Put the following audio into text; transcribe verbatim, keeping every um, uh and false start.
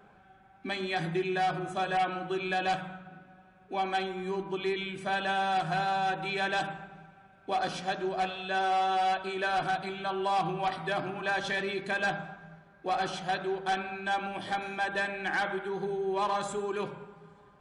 من يهد الله فلا مضل له ومن يضلل فلا هادي له وأشهد أن لا إله إلا الله وحده لا شريك له وأشهد أن محمدًا عبده ورسوله